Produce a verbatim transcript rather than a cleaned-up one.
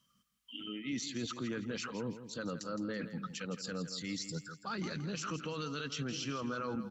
i свинску јагнешко, цената не е покачена, цената си е истата. Па јагнешкото оде да речеме шива мера